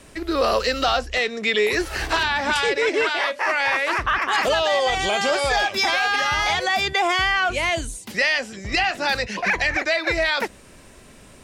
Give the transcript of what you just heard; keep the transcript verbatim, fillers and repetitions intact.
Duo in Los Angeles. Hi, Heidi. Hi, Frank. Hello, Atlanta. What's up, y'all? L A in the house. Yes. Yes, yes, honey. And today we have